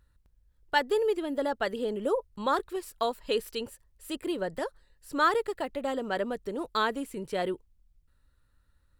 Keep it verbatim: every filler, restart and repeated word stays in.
పద్దెనిమిది వందల పదిహేనులో మార్క్వెస్ ఆఫ్ హేస్టింగ్స్ సిక్రీ వద్ద స్మారక కట్టడాల మరమ్మతును ఆదేశించారు.